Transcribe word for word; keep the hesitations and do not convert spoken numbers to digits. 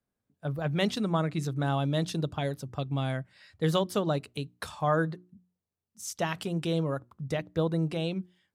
I've, I've mentioned the Monarchies of Mao. I mentioned the Pirates of Pugmire. There's also like a card stacking game or a deck building game